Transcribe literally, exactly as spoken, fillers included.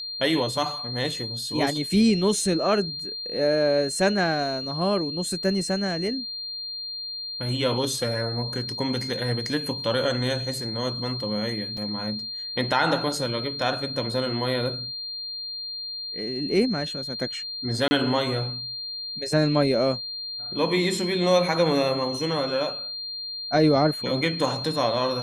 ايوه صح ماشي، بس يعني بص. في نص الارض آه، سنة نهار ونص التاني سنة ليل. ما هي بص، هي ممكن تكون بتل... هي بتلف بطريقه ان هي تحس ان هو تبان طبيعيه، فاهم؟ عادي. انت عندك مثلا لو جبت، عارف انت ميزان الميه ده؟ الايه؟ معلش ما سمعتكش. ميزان الميه ميزان المية، اه. اللي هو بيقيسوا بيه ان هو الحاجه م- موزونه ولا لا. ايوه عارفه، لو اه. جبته وحطيته على الارض